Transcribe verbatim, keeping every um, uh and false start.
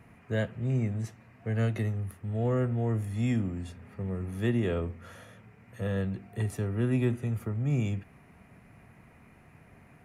That means we're now getting more and more views from our video, and it's a really good thing for me.